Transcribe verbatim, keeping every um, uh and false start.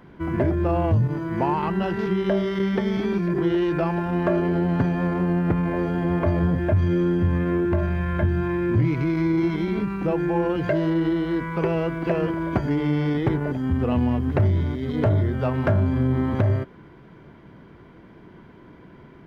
ऋत मानसी वेदम् विहित क्षेत्र च क्षेत्रमखेदम्